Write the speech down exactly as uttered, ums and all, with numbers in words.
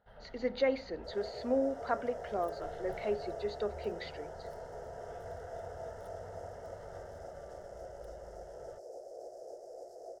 is adjacent to a small public plaza located just off King Street.